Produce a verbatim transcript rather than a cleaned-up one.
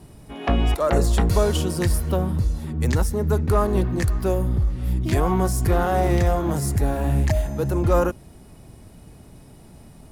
Скорость чуть больше за сто, и нас не догонит никто. You're my sky, you're my sky. В этом городе